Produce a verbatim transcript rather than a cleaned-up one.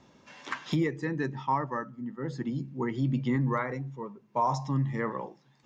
He attended Harvard University, where he began writing for the "Boston Herald".